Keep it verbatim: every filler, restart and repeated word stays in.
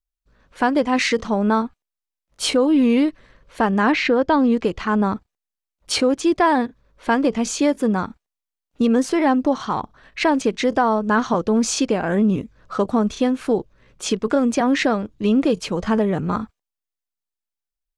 反给他石头呢？求鱼，反拿蛇当鱼给他呢？求鸡蛋，反给他蝎子呢？你们虽然不好，尚且知道拿好东西给儿女，何况天父，岂不更将圣灵给求他的人吗？